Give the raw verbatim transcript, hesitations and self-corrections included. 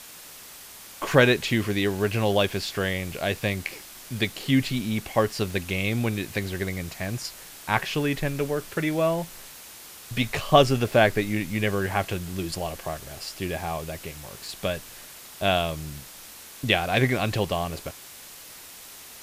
credit to for the original Life is Strange, I think the Q T E parts of the game, when things are getting intense, actually tend to work pretty well because of the fact that you, you never have to lose a lot of progress due to how that game works. But, um, yeah, I think Until Dawn is better.